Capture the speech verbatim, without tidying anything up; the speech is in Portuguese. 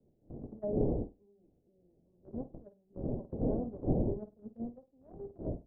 E aí, o Game of Thrones ia contando, o Game of Thrones não